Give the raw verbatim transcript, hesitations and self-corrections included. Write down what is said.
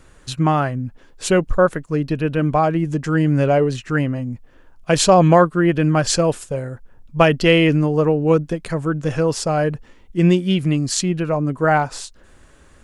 was mine. So perfectly did it embody the dream that I was dreaming. I saw Marguerite and myself there, by day in the little wood that covered the hillside, in the evening seated on the grass,